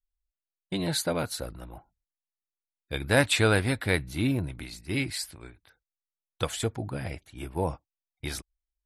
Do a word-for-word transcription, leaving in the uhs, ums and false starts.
и не оставаться одному. Когда человек один и бездействует, то все пугает его,